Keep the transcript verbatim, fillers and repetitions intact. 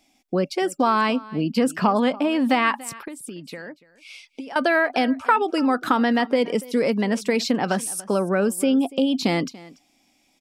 which is why we just call it a V A T S procedure. The other and probably more common method is through administration of a sclerosing agent.